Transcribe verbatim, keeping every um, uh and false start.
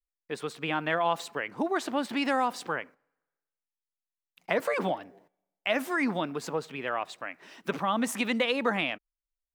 It was supposed to be on their offspring. Who were supposed to be their offspring? Everyone. Everyone was supposed to be their offspring. The promise given to Abraham.